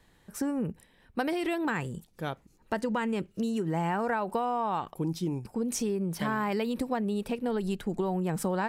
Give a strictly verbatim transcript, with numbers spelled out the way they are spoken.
ซึ่งมันไม่ใช่เรื่องใหม่ครับปัจจุบันเนี่ยมีอยู่แล้วเราก็คุ้นชินคุ้นชินใช่และยิ่งทุกวันนี้เทคโนโลยีถูกลงอย่างโซลา